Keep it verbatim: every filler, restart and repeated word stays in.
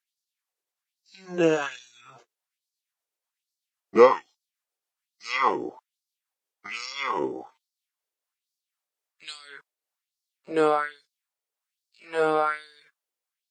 No. No. No. No. No. No. No.